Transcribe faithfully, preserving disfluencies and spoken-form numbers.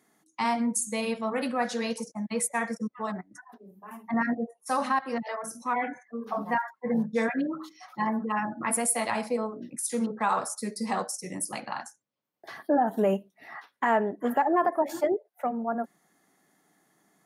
and they've already graduated and they started employment. And I'm just so happy that I was part of that journey. And um, as I said, I feel extremely proud to, to help students like that. Lovely. Um, we've got another question from one of